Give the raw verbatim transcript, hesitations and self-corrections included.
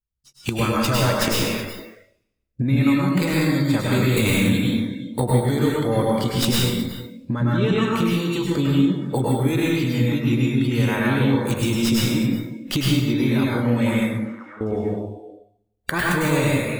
I wang cawa acel nino ma kene cabedo eni obedo pod kicin man yelo kinyo piny obedo kine diri piera ariyo idiri cin kidi diri abong'wen o katwe